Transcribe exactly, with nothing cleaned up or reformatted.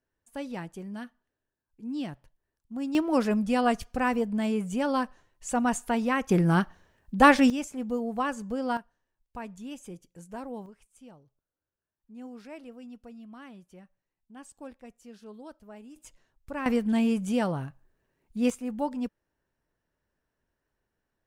самостоятельно? Нет, мы не можем делать праведное дело самостоятельно, даже если бы у вас было по десять здоровых тел. Неужели вы не понимаете, насколько тяжело творить праведное дело? Если Бог не